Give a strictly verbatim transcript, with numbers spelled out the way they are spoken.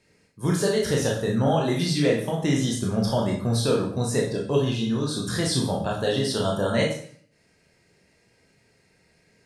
Vous le savez très certainement, les visuels fantaisistes montrant des consoles aux concepts originaux sont très souvent partagés sur Internet